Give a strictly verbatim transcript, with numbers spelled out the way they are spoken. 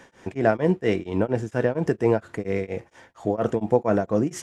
tranquilamente y no necesariamente tengas que jugarte un poco a la codicia